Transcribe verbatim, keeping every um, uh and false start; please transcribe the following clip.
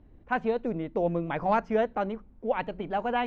ถ้าเชื้ออยู่ในตัวมึงหมายความว่าเชื้อตอนนี้กูอาจจะติดแล้วก็ได้